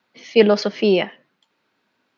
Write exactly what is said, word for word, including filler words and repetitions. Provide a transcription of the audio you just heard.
filosofía